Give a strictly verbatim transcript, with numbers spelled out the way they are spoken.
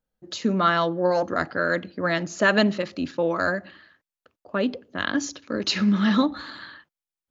two mile world record. He ran seven fifty-four, quite fast for a two mile.